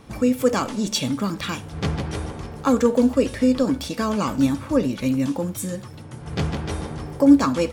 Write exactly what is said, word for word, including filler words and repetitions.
恢复到疫前状态。澳洲工会推动提高老年护理人员工资。工党为